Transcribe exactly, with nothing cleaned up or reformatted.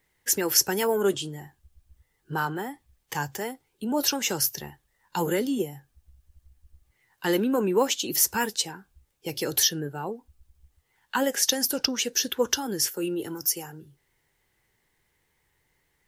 Miał wspaniałą rodzinę. Mamę, tatę i młodszą siostrę, Aurelię. Ale mimo miłości i wsparcia, jakie otrzymywał, Alex często czuł się przytłoczony swoimi emocjami.